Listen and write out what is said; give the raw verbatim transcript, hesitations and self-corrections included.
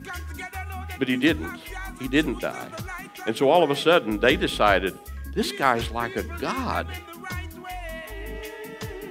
But he didn't. He didn't die. And so all of a sudden, they decided, this guy's like a god.